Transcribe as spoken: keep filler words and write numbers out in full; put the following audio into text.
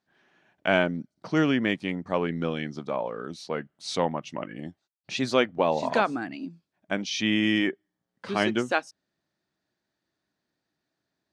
and clearly making probably millions of dollars, like so much money. She's like well She's off. She's got money. And she kind of